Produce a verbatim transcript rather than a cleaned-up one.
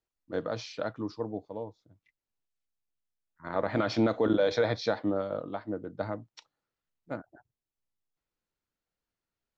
ما يبقاش اكل وشرب وخلاص يعني. رايحين عشان ناكل شريحه شحم لحم بالذهب؟ لا.